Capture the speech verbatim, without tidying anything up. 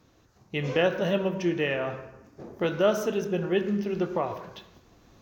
in Bethlehem of Judea, for thus it has been written through the prophet.